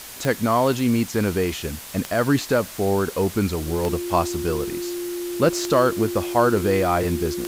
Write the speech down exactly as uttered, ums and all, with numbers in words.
Technology meets innovation, and every step forward opens a world of possibilities. Let's start with the heart of A I in business,